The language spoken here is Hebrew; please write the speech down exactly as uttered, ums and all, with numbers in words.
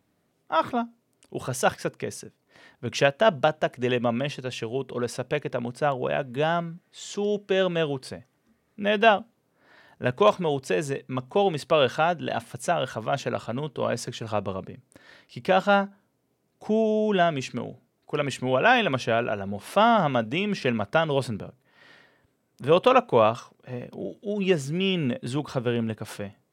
אחלה. הוא חסך קצת כסף. וכשאתה באת כדי לממש את השירות או לספק את המוצר, הוא היה גם סופר מרוצה. נהדר. לקוח מרוצה זה מקור מספר אחד להפצה רחבה של החנות או העסק שלך ברבים. כי ככה כולם ישמעו. כולם ישמעו עליי, למשל, על המופע המדהים של מתן רוזנברג. ואותו לקוח, הוא, הוא יזמין זוג חברים לקפה.